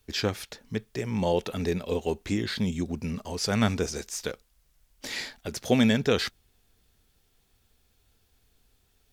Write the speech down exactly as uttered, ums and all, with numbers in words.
Gesellschaft mit dem Mord an den europäischen Juden auseinandersetzte. Als prominenter